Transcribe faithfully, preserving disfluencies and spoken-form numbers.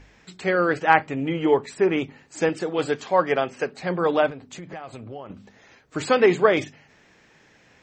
terrorist act in New York City since it was a target on September eleventh, two thousand one. For Sunday's race,